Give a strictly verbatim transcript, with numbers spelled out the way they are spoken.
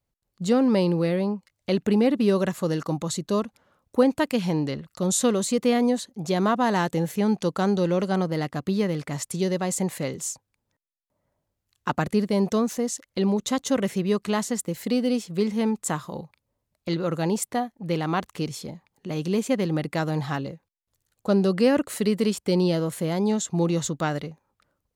John Mainwaring, el primer biógrafo del compositor, cuenta que Händel, con solo siete años, llamaba la atención tocando el órgano de la capilla del castillo de Weissenfels. A partir de entonces, el muchacho recibió clases de Friedrich Wilhelm Zachow, el organista de la Marktkirche, la iglesia del mercado en Halle. Cuando Georg Friedrich tenía doce años, murió su padre.